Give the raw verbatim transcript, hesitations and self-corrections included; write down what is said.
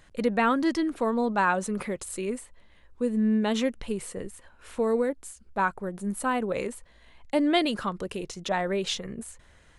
It abounded in formal bows and courtesies, with measured paces, forwards, backwards, and sideways, and many complicated gyrations.